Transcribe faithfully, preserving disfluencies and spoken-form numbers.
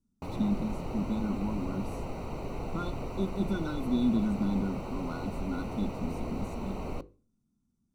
chances for better or worse. But it, it's a nice game to just kind of relax and not take too seriously.